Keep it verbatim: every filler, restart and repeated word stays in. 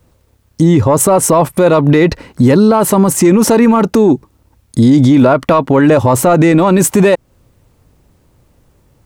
ಈ ಹೊಸ software update ಎಲ್ಲ ಸಮಸ್ಯೆನೂ ಸರಿ ಮಾಡ್ತು. ಈಗ ಈ ಲ್ಯಾಪ್ಟಾಪ್ ಒಳ್ಳೆ ಹೊಸದೇನೋ ಅನಿಸ್ತಿದೆ.